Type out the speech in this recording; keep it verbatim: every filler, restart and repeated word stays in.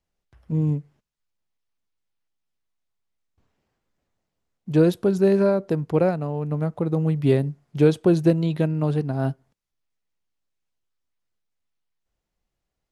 Mm, Yo después de esa temporada no, no me acuerdo muy bien. Yo después de Negan no sé nada.